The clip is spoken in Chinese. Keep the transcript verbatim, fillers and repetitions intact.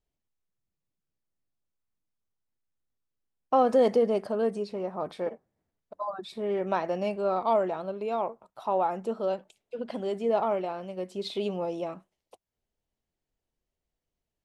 哦，对对对，可乐鸡翅也好吃。然后我是买的那个奥尔良的料儿烤完就和就和肯德基的奥尔良那个鸡翅一模一样。